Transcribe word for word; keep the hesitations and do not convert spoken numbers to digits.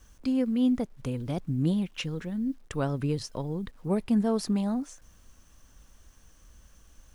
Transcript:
Do you mean that they let mere children, twelve years old, work in those mills?